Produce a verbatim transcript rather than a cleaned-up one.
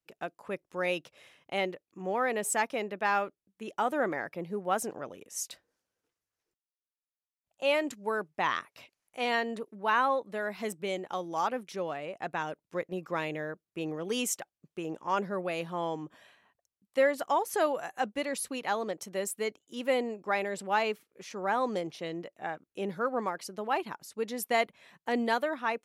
a quick break, and more in a second about the other American who wasn't released. And we're back. And while there has been a lot of joy about Brittney Griner being released, being on her way home, there's also a bittersweet element to this that even Griner's wife, Cherelle, mentioned uh, in her remarks at the White House, which is that another high